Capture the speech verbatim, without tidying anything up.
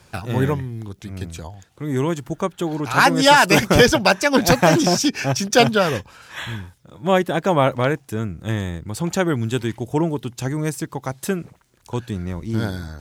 뭐 네. 이런 것도 있겠죠. 음. 그리고 여러 가지 복합적으로 아니야, 내가 계속 맞장구를 쳤더니 진짜인 줄 알아. 음. 뭐 하여튼 아까 말, 말했던 예, 뭐 성차별 문제도 있고 그런 것도 작용했을 것 같은 것도 있네요. 이 네.